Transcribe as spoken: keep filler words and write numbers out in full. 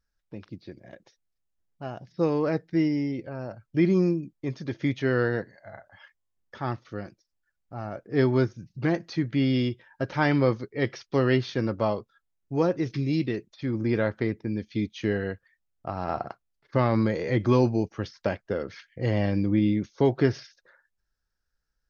Thank you, Jeanette. Uh, so at the uh, Leading into the Future uh, conference, uh, it was meant to be a time of exploration about what is needed to lead our faith in the future uh, from a, a global perspective. And we focused